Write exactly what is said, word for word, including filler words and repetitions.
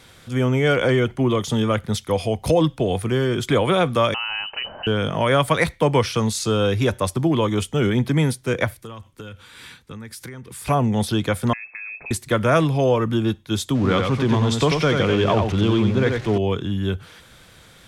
Veoneer är ju ett bolag som vi verkligen ska ha koll på, för det skulle jag vilja hävda ja, i alla fall ett av börsens hetaste bolag just nu. Inte minst efter att den extremt framgångsrika finansiellt Gardell har blivit stora. Jag tror att man är störst ägare i Autoliv och indirekt då i